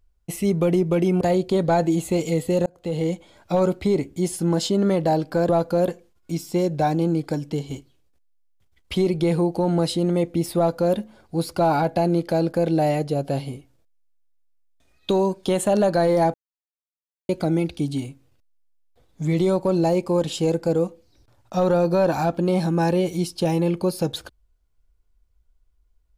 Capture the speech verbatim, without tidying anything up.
ऐसी बड़ी बड़ी मोटाई के बाद इसे ऐसे रखते हैं और फिर इस मशीन में डालकर पाकर इससे दाने निकलते हैं। फिर गेहूं को मशीन में पिसवाकर उसका आटा निकाल कर लाया जाता है। तो कैसा लगा ये आप कमेंट कीजिए। वीडियो को लाइक और शेयर करो और अगर आपने हमारे इस चैनल को सब्सक्राइब